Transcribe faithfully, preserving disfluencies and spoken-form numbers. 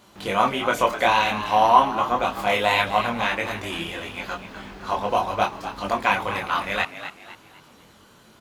เขียนว่ามีประสบการณ์พร้อมแล้วก็แบบไฟแรงพร้อมทำงานได้ทันทีอะไรเงี้ยครับเขาก็บอกว่าแบบเขาต้องการคนอย่างเราเนี่ยแหละ